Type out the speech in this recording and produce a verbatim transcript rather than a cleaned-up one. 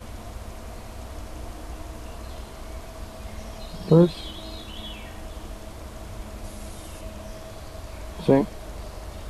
Pois. Sim.